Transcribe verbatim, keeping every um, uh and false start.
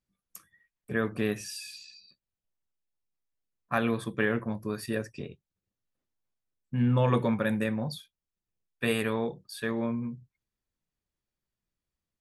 Creo que es algo superior, como tú decías, que no lo comprendemos, pero según